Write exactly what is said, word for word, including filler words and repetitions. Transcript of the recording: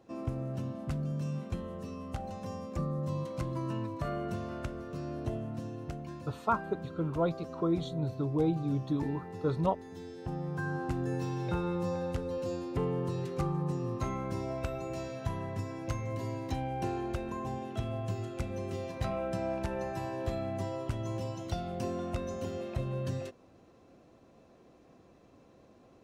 The fact that you can write equations the way you do does not